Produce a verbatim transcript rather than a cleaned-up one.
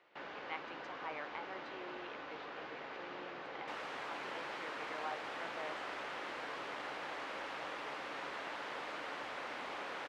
connecting to higher energy, envisioning your dreams, and coming into your bigger life purpose.